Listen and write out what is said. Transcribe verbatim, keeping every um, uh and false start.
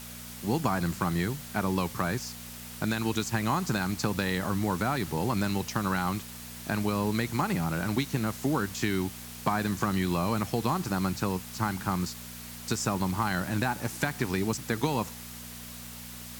We'll buy them from you at a low price, and then we'll just hang on to them till they are more valuable, and then we'll turn around and we'll make money on it. And we can afford to buy them from you low and hold on to them until time comes to sell them higher. And that effectively was their goal of